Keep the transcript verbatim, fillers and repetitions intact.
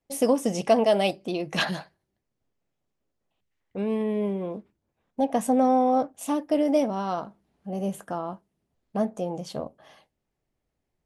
過ごす時間がないっていうかうーん。なんかそのサークルでは、あれですか、なんて言うんでしょう。